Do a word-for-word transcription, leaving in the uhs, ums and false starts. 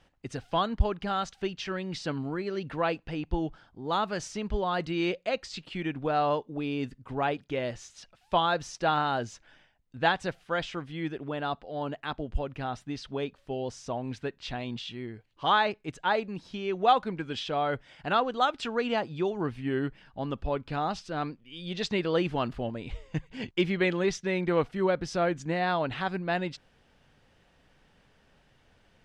It's a fun podcast featuring some really great people. Love a simple idea executed well with great guests. Five stars. That's a fresh review that went up on Apple Podcasts this week for Songs That Changed You. Hi, it's Aidan here. Welcome to the show. And I would love to read out your review on the podcast. Um, you just need to leave one for me. If you've been listening to a few episodes now and haven't managed